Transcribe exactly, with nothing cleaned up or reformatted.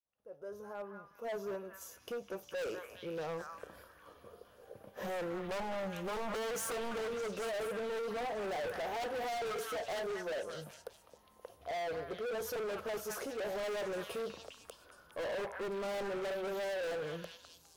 that doesn't have presents, keep the faith, you know. And one, one day, someday you'll get everything you want in life. A happy heart is for everybody. And the people that say no place, just keep your head up and keep an open mind and let your head and